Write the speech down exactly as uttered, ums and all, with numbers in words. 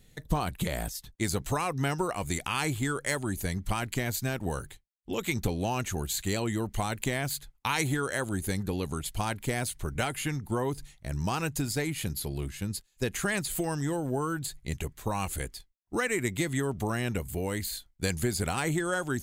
Podcast is a proud member of the I Hear Everything Podcast Network. Looking to launch or scale your podcast? I Hear Everything delivers podcast production, growth, and monetization solutions that transform your words into profit. Ready to give your brand a voice? Then visit I Hear Everything.